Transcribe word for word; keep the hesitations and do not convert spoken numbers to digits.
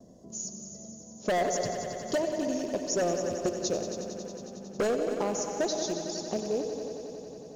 First, carefully observe the picture. Then ask questions and make